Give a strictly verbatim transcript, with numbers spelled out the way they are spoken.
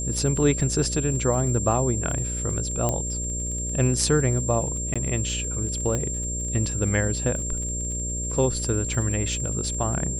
It simply consisted in drawing the Bowie knife from its belt and inserting about an inch of its blade into the mare's hip, close to the termination of the spine.